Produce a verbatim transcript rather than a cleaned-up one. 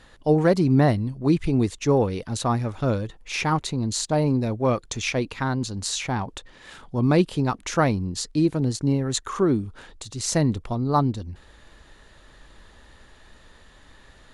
Already men, weeping with joy, as I have heard, shouting and staying their work to shake hands and shout, were making up trains, even as near as Crewe, to descend upon London.